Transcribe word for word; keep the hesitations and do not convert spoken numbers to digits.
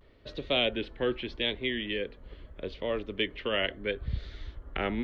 Justified this purchase down here yet as far as the big track, but I'm